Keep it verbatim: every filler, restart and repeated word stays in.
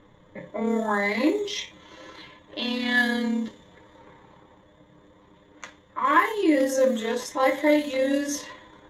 orange, and I use them just like I use